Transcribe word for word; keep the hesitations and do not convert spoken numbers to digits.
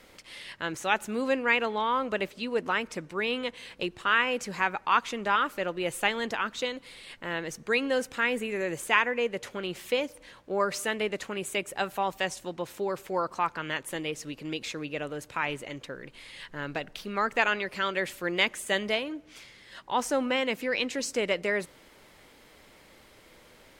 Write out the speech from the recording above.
Um, so that's moving right along, but if you would like to bring a pie to have auctioned off, it'll be a silent auction. Um, it's bring those pies either the Saturday the twenty-fifth or Sunday the twenty-sixth of Fall Festival before four o'clock on that Sunday so we can make sure we get all those pies entered. Um, but mark that on your calendars for next Sunday. Also, men, if you're interested, there's